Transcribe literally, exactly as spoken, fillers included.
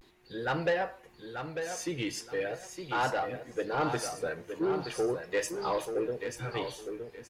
Lambert, Lambert Sigisbert Adam übernahm bis zu seinem frühen Tod dessen Ausbildung in Paris.